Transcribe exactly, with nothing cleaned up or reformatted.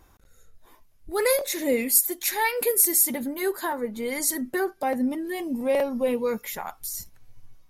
When introduced, the train consisted of new carriages built by the Midland Railway Workshops.